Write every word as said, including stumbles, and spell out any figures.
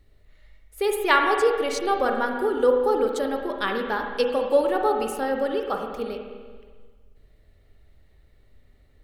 ସେ ଶ୍ୟାମଜୀ କ୍ରିଷ୍ଣ ବର୍ମାଙ୍କୁ ଲୋକଲୋଚନକୁ ଆଣିବା ଏକ ଗୌରବ ବିଷୟ ବୋଲି କହିଥିଲେ ।